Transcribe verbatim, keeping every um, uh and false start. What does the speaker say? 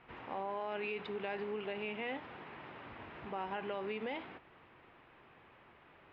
और ये झूला झूल रहे हैं बाहर लॉबी में।